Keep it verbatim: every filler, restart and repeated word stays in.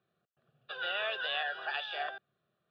There, there, Crusher.